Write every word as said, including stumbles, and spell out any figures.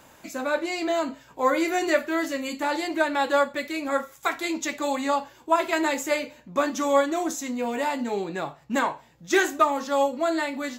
Ça va bien, man. Or even if there's an Italian grandmother picking her fucking chicoria, why can't I say buongiorno, signora? No, no, no. Just bonjour, one language.